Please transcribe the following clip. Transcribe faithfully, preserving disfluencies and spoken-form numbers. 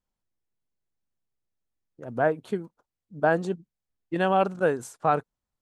Ya belki bence yine vardı da fark